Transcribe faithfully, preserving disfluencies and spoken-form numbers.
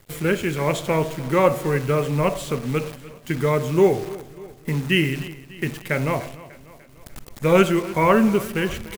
The flesh is hostile to God, for it does not submit to God's law. Indeed, it cannot. Those who are in the flesh